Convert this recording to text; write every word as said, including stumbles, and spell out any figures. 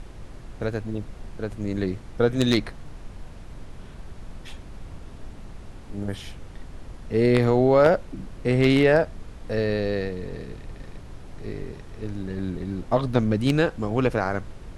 تلاتة اتنين. تلاتة اتنين ليه؟ تلاتة اتنين ليك. مش ايه هو ايه هي آه... آه... ال... ال... الأقدم مدينة مأهولة في العالم؟